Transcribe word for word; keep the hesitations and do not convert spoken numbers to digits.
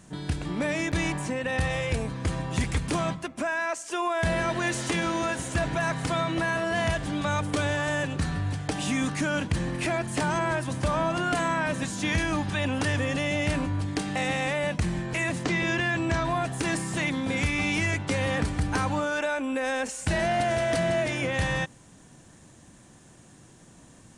Maybe today you could put the past away. I wish you would step back from that ledge, my friend. You could cut ties with all the lies that you've been living in. And if you did not want to see me again, I would understand.